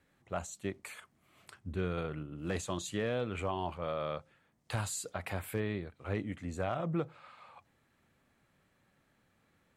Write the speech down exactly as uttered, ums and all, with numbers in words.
plastique de l'essentiel, genre euh, tasse à café réutilisable.